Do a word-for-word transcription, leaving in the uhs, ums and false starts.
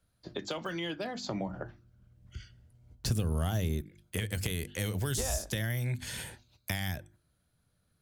It's over near there somewhere. To the right. Okay, if we're yeah. staring at